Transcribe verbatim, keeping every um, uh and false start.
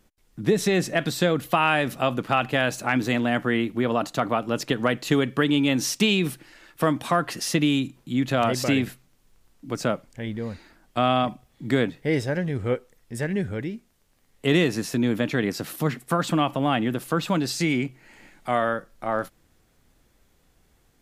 This is episode five of the podcast. I'm Zane Lamprey. We have a lot to talk about. Let's get right to it. Bringing in Steve from Park City, Utah. Hey, Steve, what's up? How you doing? Uh, good. Hey, is that a new hood? Is that a new hoodie? It is. It's the new Adventure hoodie. It's the first, first one off the line. You're the first one to see our our